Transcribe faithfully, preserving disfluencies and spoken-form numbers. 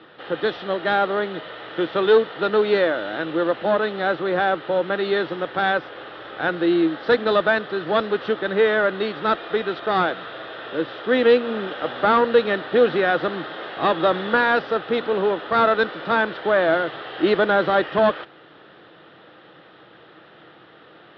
traditional gathering to salute the new year, and we're reporting as we have for many years in the past, and the signal event is one which you can hear and needs not be described. The screaming, abounding enthusiasm of the mass of people who have crowded into Times Square, even as I talk